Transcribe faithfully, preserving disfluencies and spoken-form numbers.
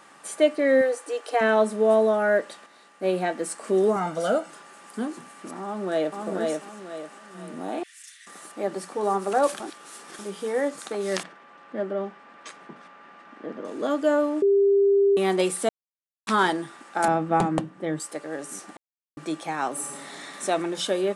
stickers, decals, wall art. They have this cool envelope. Oh, wrong way, of wrong course. Way, wrong way, wrong way. They have this cool envelope over here. It's their, their little their little logo, and they send a ton of um, their stickers, and decals. So I'm going to show you